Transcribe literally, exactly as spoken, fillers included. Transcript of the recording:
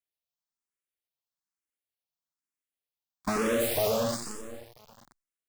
خلاص